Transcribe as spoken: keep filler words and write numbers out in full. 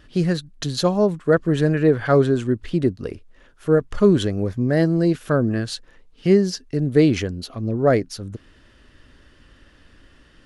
He has dissolved representative houses repeatedly for opposing with manly firmness his invasions on the rights of the